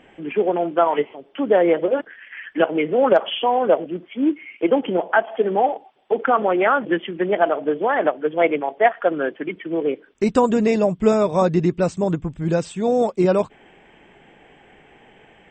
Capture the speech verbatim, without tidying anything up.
du jour au lendemain en laissant tout derrière eux, leur maison, leurs champs, leurs outils, et donc ils n'ont absolument aucun moyen de subvenir à leurs besoins, à leurs besoins élémentaires comme celui de se nourrir. Étant donné l'ampleur des déplacements de population, et alors